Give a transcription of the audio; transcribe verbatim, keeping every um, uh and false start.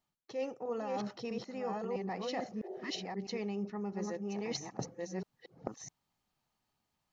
King Olaf came to the opening by ship, returning from a visit to Iceland.